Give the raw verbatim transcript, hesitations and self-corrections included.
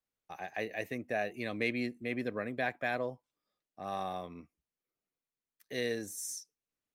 I, I think that, you know, maybe maybe the running back battle um, is